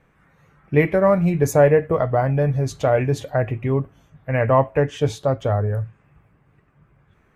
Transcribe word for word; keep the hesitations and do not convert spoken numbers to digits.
Later on he decided to abandon his childish attitude and adopted Shistacharya.